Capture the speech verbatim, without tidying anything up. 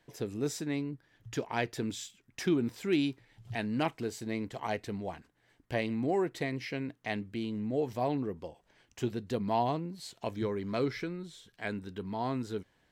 of listening to items two and three and not listening to item one, paying more attention and being more vulnerable to the demands of your emotions and the demands of